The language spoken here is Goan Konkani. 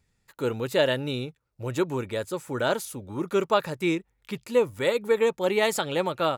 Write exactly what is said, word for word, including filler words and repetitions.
कर्मचाऱ्यांनी म्हज्या भुरग्याचो फुडार सुगूर करपाखातीर कितले वेगवेगळे पर्याय सांगले म्हाका.